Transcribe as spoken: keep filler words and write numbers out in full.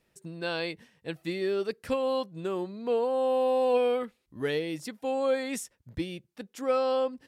night and feel the cold no more. Raise your voice, beat the drum,